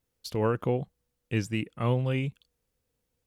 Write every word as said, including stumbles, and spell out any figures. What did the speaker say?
Historical is the only